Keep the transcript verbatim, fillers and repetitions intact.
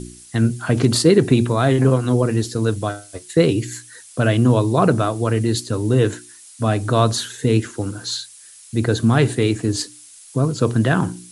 And I could say to people, I don't know what it is to live by faith, but I know a lot about what it is to live by God's faithfulness, because my faith is, well, it's up and down.